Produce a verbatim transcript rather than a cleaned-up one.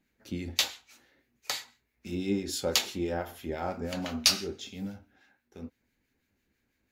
Aqui. Isso aqui é afiado, é uma guilhotina.